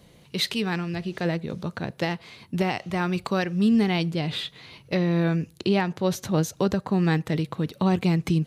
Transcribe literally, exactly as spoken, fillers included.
és kívánom nekik a legjobbakat, de, de, de amikor minden egyes ö, ilyen poszthoz oda kommentelik, hogy Argentin